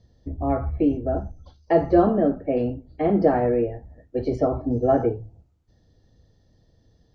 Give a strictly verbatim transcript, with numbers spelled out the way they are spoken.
are fever, abdominal pain, and diarrhea, which is often bloody.